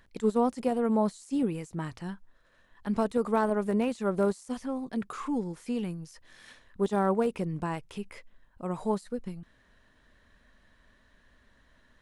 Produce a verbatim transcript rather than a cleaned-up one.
It was altogether a more serious matter, and partook rather of the nature of those subtle and cruel feelings which are awakened by a kick or a horsewhipping.